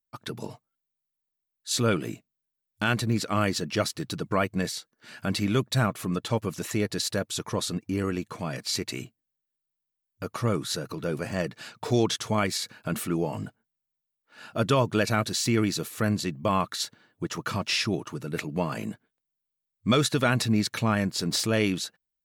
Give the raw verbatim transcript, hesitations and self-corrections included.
Slowly, Anthony's eyes adjusted to the brightness, and he looked out from the top of the theatre steps across an eerily quiet city. A crow circled overhead, cawed twice, and flew on. A dog let out a series of frenzied barks, which were cut short with a little whine. Most of Anthony's clients and slaves